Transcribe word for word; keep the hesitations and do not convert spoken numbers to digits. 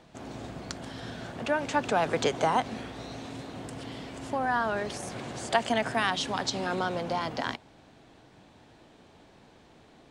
A drunk truck driver did that. Four hours, stuck in a crash watching our mom and dad die.